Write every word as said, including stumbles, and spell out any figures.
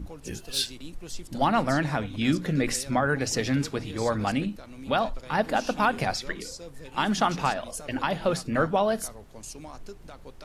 Want to learn how you can make smarter decisions with your money? Well, I've got the podcast for you. I'm Sean Pyles, and I host NerdWallet's